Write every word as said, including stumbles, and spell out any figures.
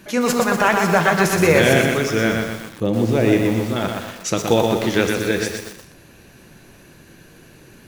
Aqui nos comentários da Rádio S B S. É, pois é. Vamos aí, vamos lá. Essa Copa que já, já